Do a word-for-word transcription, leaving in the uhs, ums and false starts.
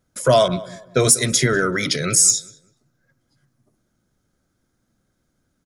from those interior regions.